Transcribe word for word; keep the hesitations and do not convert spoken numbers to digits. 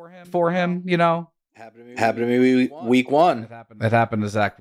for him, you know. Happened to me week one. It happened to Zach